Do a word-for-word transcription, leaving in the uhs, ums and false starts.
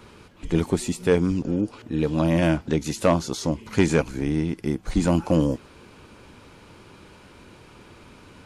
de l'écosystème où les moyens d'existence sont préservés et pris en compte.